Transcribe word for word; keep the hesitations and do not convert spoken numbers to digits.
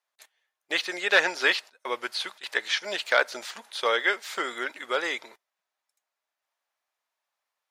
Nicht in jeder Hinsicht, aber bezüglich der Geschwindigkeit sind Flugzeuge Vögeln überlegen.